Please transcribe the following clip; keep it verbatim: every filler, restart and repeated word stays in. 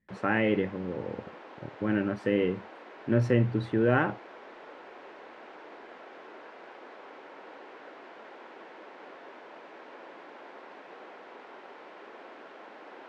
Buenos Aires o, o, bueno, no sé, no sé, en tu ciudad.